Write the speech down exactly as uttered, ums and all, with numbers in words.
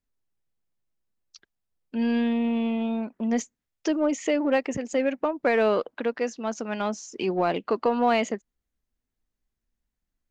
Mm, no estoy muy segura que es el Cyberpunk, pero creo que es más o menos igual. Co- ¿Cómo es el...